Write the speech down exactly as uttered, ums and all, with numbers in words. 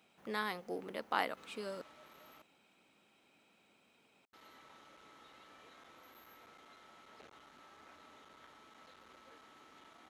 หน้าอย่างกูไม่ได้ไปหรอกเชื่อ